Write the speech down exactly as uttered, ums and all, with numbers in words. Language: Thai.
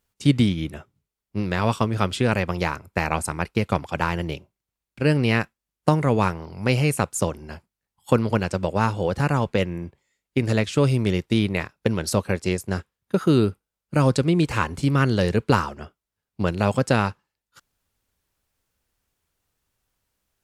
ที่ดีนะแม้ว่าเขามีความเชื่ออะไรบางอย่างแต่เราสามารถเกลี้ยกล่อมเขาได้นั่นเองเรื่องนี้ต้องระวังไม่ให้สับสนนะคนบางคนอาจจะบอกว่าโหถ้าเราเป็น intellectual humility เนี่ยเป็นเหมือนโซเคราติสนะก็คือเราจะไม่มีฐานที่มั่นเลยหรือเปล่าเนาะเหมือนเราก็จะ